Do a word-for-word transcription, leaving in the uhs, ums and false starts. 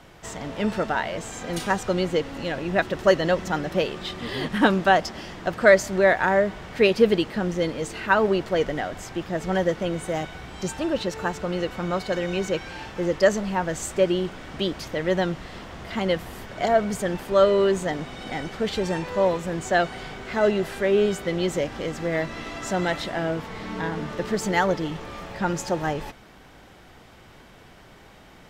And improvise. In classical music, you know, you have to play the notes on the page. Mm-hmm. um, but of course, where our creativity comes in is how we play the notes, because one of the things that distinguishes classical music from most other music is it doesn't have a steady beat. The rhythm kind of ebbs and flows and, and pushes and pulls, and so how you phrase the music is where so much of um, the personality comes to life.